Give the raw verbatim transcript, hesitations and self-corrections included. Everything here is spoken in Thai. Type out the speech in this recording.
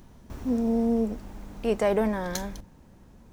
อืมดีใจด้วยนะ